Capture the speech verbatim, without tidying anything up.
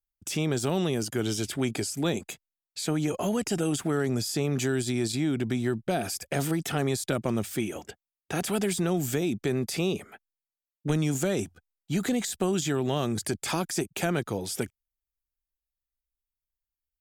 team is only as good as its weakest link, so you owe it to those wearing the same jersey as you to be your best every time you step on the field. That's why there's no vape in team. When you vape, you can expose your lungs to toxic chemicals that